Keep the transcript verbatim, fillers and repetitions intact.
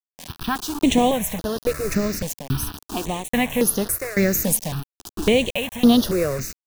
traction control and stability control systems, exhaust and acoustic stereo system, big eighteen inch wheels,